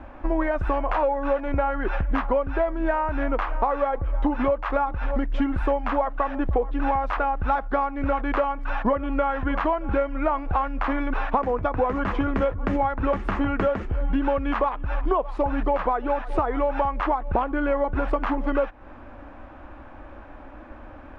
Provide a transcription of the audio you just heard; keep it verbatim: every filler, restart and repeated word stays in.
We are some hour running a rip. The gun them yarning. Alright, two blood clot. Me kill some boy from the fucking war start. Life gone in the dance. Running a rip. Gun them long until amount of boy we kill. Make boy blood spill dead. The money back. Nope, so we go buy out silo man quad. Bandolero play some tune for me.